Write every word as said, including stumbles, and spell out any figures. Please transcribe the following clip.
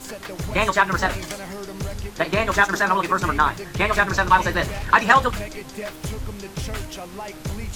Daniel chapter number seven. Daniel chapter number seven, I'm looking at verse number nine. Daniel chapter number seven, the Bible says this. I beheld till...